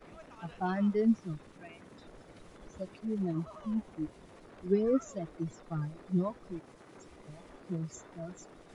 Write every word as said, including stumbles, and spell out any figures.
Abundance of rent, settlement people will satisfy your credit score, plus the